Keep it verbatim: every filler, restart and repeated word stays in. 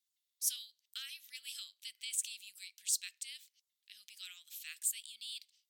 So, I really hope that this gave you great perspective. I hope you got all the facts that you need.